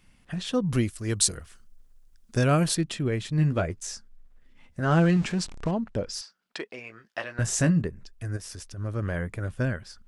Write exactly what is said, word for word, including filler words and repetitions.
I shall briefly observe that our situation invites, and our interest prompt us, to aim at an ascendant in the system of American affairs.